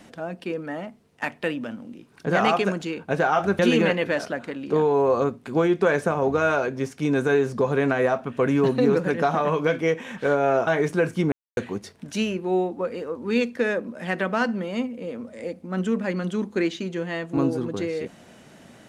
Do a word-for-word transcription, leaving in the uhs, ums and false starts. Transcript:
था कि मैं एक्टर ही बनूंगी। अच्छा, यानी कि मुझे अच्छा आपने जी मैंने फैसला कर लिया। तो कोई तो ऐसा होगा जिसकी नजर इस गौहरे नायाब पे पड़ी होगी, उसने कहा होगा कि इस लड़की में कुछ जी वो वो एक हैदराबाद में एक मंजूर भाई मंजूर कुरैशी जो है वो मुझे